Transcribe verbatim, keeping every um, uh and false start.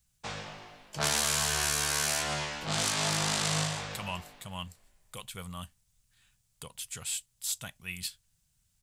Come on, come on. Got to, haven't I? Got to just stack these.